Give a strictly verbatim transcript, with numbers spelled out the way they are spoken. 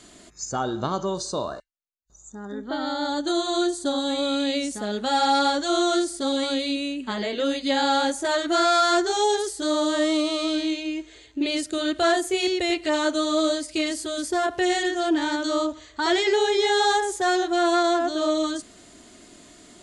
Salvado soy. Salvado soy, salvado soy, aleluya, salvado soy. Mis culpas y pecados Jesús ha perdonado, aleluya, salvado soy.